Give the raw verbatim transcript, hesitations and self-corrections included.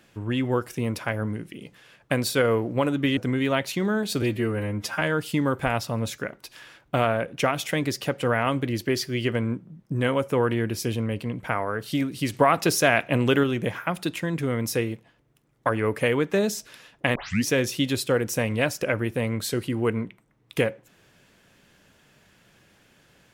rework the entire movie. And so one of the big, the movie lacks humor, so they do an entire humor pass on the script. Uh, Josh Trank is kept around, but he's basically given no authority or decision-making power. He he's brought to set, and literally they have to turn to him and say, "Are you okay with this?" And he says he just started saying yes to everything so he wouldn't get